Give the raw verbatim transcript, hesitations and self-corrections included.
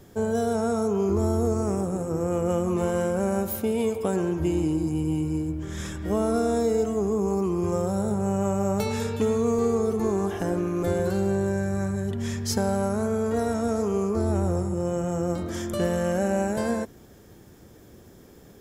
الله ما في قلبي غير الله نور محمد صلى الله